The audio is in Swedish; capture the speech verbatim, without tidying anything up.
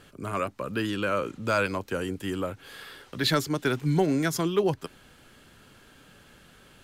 när han rappar. Det gillar jag, där är något jag inte gillar. Och det känns som att det är rätt många som låter.